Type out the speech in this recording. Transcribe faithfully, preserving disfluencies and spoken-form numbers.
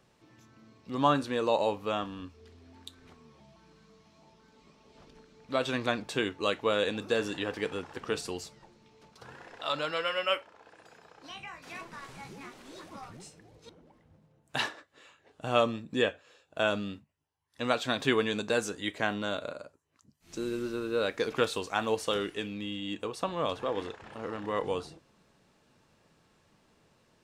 Reminds me a lot of um, Ratchet and Clank two, like where in the desert you had to get the, the crystals. Oh no no no no no! um yeah, um, in Ratchet and Clank two when you're in the desert you can uh, get the crystals, and also in the there was somewhere else. Where was it? I don't remember where it was.